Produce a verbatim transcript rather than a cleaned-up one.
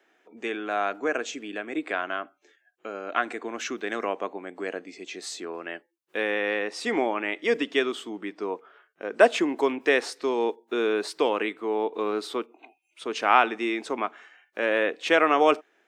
della guerra civile americana, eh, anche conosciuta in Europa come guerra di secessione. Eh, Simone, io ti chiedo subito, eh, dacci un contesto eh, storico, eh, so- sociale, di, insomma, eh, c'era una volta